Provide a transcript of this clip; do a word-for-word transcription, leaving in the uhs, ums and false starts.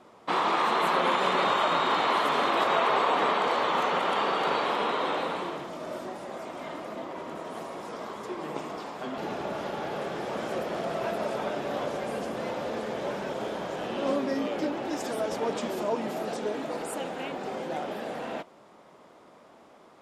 What you felt you feel today?